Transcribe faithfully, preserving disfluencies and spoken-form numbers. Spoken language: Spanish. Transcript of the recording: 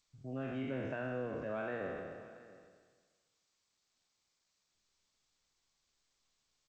Uno aquí pensando, se vale.